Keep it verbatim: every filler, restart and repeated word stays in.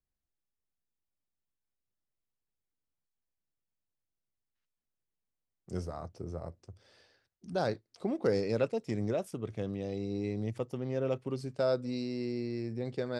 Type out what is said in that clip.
Esatto, esatto. Dai, comunque in realtà ti ringrazio perché mi hai, mi hai fatto venire la curiosità di, di anche a me